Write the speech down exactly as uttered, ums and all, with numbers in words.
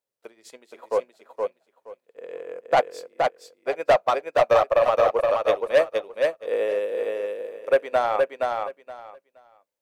τρεις και μισό χρόνια. Εντάξει, εντάξει, δεν είναι τα πάντα πράγματα που θα θέλουν. Πρέπει να